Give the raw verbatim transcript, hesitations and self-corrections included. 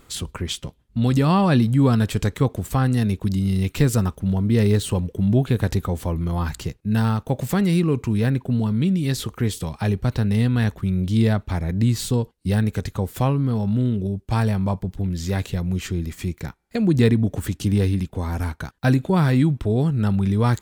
Yesu Kristo. Mmoja wao alijua anachotakiwa kufanya ni kujinyenyekeza na kumwambia Yesu amkumbuke katika ufalme wake. Na kwa kufanya hilo tu, yani kumwamini Yesu Kristo, alipata neema ya kuingia paradiso, yani katika ufalme wa Mungu, pale ambapo pumzi yake ya mwisho ilifika. Hebu jaribu kufikiria hili kwa haraka. Alikuwa hayupo na mwili wake